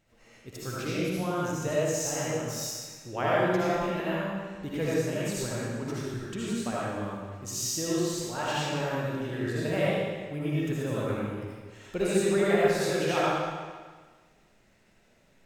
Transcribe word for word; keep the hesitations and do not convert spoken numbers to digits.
It's for James Wan's Dead Silence. Why are we talking now? Because Night Swim, which was produced by Wan, is still splashing around in the theaters, and hey, we needed to fill it in a week. But it's a great episode, Chuck.